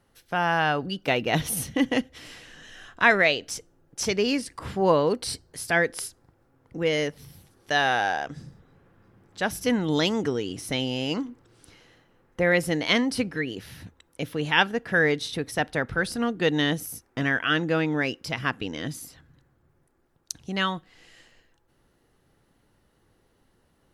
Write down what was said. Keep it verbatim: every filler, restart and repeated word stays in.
uh, week, I guess. All right. Today's quote starts with uh, Justin Langley saying, "There is an end to grief if we have the courage to accept our personal goodness and our ongoing right to happiness." You know,